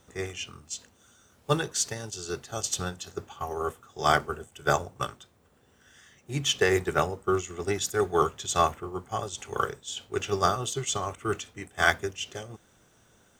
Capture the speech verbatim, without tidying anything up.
applications, Linux stands as a testament to the power of collaborative development. Each day, developers release their work to software repositories, which allows their software to be packaged down.